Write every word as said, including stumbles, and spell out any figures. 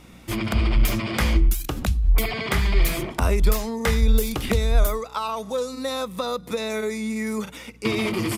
I don't really care, I will never bury you. It is